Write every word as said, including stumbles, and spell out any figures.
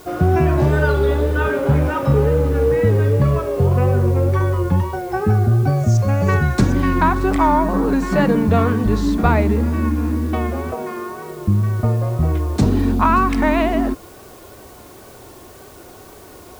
After all is said and done, despite it, I had